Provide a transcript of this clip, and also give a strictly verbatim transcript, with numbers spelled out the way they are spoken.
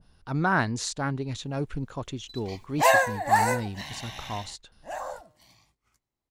A man standing at an open cottage door greeted me by name as I passed.